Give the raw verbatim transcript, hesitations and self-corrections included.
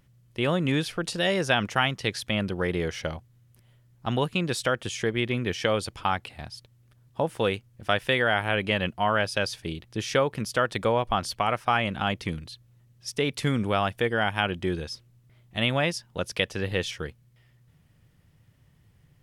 The only news for today is that I'm trying to expand the radio show. I'm looking to start distributing the show as a podcast. Hopefully, if I figure out how to get an R S S feed, the show can start to go up on Spotify and iTunes. Stay tuned while I figure out how to do this. Anyways, let's get to the history.